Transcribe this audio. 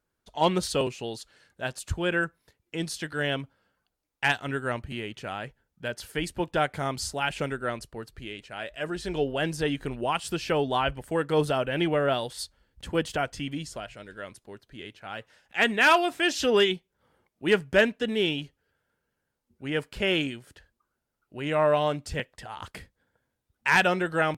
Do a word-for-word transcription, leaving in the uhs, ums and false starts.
on the socials. That's Twitter, Instagram, at Underground P H I. That's facebook.com slash Underground Sports PHI. Every single Wednesday, you can watch the show live before it goes out anywhere else. Twitch.tv slash Underground Sports PHI. And now officially, we have bent the knee. We have caved. We are on TikTok. At Underground